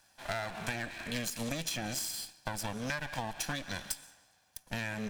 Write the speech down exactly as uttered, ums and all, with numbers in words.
Uh, they used leeches as a medical treatment. And